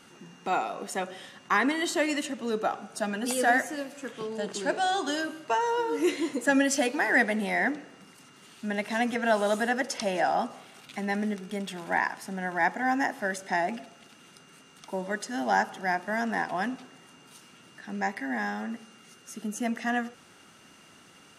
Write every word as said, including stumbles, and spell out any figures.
bow. So I'm going to show you the triple loop bow. So I'm going to start triple the loop. triple loop bow. So I'm going to take my ribbon here. I'm going to kind of give it a little bit of a tail, and then I'm going to begin to wrap. So I'm going to wrap it around that first peg, go over to the left, wrap it around that one, come back around. So you can see I'm kind of